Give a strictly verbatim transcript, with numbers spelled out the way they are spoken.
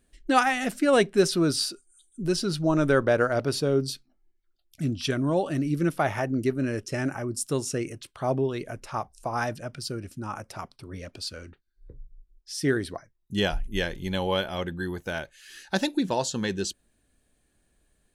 No, I, I feel like this was, this is one of their better episodes in general. And even if I hadn't given it a ten, I would still say it's probably a top five episode, if not a top three episode series wide. Yeah. Yeah. You know what? I would agree with that. I think we've also made this